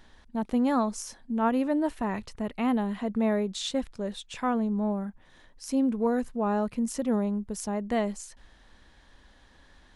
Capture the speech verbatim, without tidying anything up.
Nothing else, not even the fact that Anna had married shiftless Charlie Moore, seemed worthwhile considering beside this.